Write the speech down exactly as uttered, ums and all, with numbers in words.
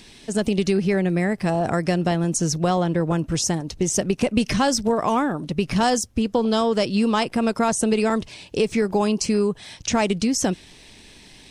It has nothing to do here in America. Our gun violence is well under one percent because we're armed, because people know that you might come across somebody armed if you're going to try to do something.